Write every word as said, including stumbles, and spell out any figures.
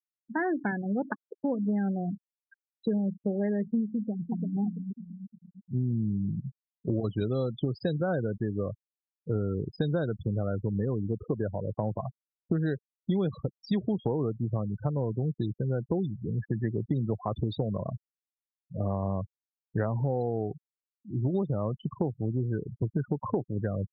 办法能够打破这样的这种所谓的信息茧房呢？嗯，我觉得就现在的这个呃现在的平台来说，没有一个特别好的方法，就是因为很几乎所有的地方你看到的东西现在都已经是这个定制化推送的了，呃，然后如果想要去克服，就是不是说克服这样的情